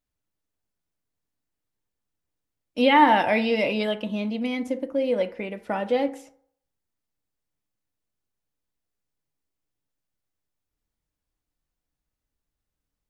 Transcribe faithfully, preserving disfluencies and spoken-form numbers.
Yeah, are you are you like a handyman typically, like creative projects?